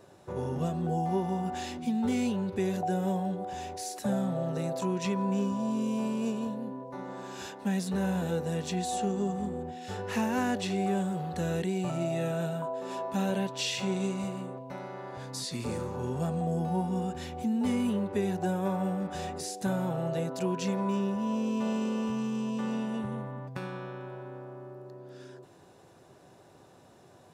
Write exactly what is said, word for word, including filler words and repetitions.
O amor e nem perdão estão dentro de mim, mas nada disso adiantaria para ti. Se o amor e nem perdão estão dentro de mim,